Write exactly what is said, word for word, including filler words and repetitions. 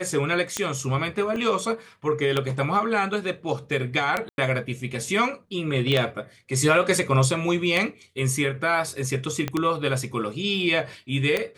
es una lección sumamente valiosa porque de lo que estamos hablando es de postergar la gratificación inmediata, que es algo que se conoce muy bien en, ciertas, en ciertos círculos de la psicología y de